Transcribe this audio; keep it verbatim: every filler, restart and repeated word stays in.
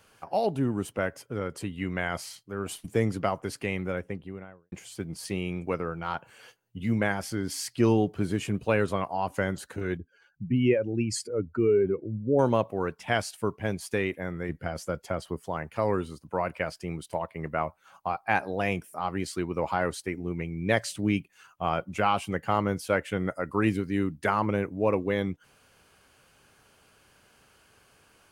All due respect uh, to UMass, there were some things about this game that I think you and I were interested in seeing, whether or not UMass's skill position players on offense could be at least a good warm-up or a test for Penn State, and they passed that test with flying colors, as the broadcast team was talking about uh, at length, obviously with Ohio State looming next week. Uh, Josh in the comments section agrees with you. Dominant, what a win.